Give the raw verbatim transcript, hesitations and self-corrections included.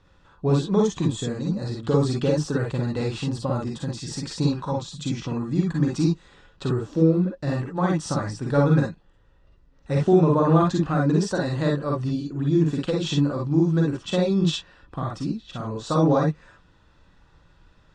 was most concerning, as it goes against the recommendations by the twenty sixteen Constitutional Review Committee to reform and right-size the government. A former Vanuatu Prime Minister and head of the Reunification of Movement of Change Party, Charles Salwai,